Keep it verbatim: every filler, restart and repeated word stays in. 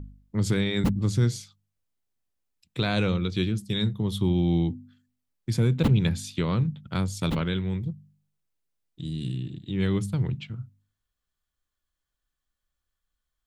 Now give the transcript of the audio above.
No sé, entonces, claro, los yoyos tienen como su, esa determinación a salvar el mundo y, y me gusta mucho.